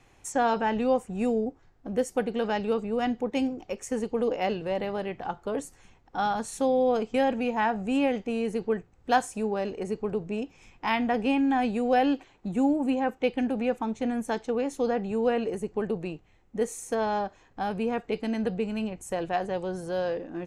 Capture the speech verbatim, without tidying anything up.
uh, value of u, this particular value of u, and putting x is equal to L wherever it occurs. Uh, so here we have V L T is equal plus U L is equal to B, and again uh, U L, U we have taken to be a function in such a way so that U L is equal to B. This uh, uh, we have taken in the beginning itself, as I was uh,